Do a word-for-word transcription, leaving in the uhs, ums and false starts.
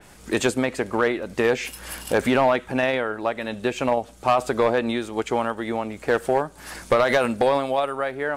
It just makes a great dish. If you don't like penne or like an additional pasta, go ahead and use which one you want you care for. But I got boiling water right here.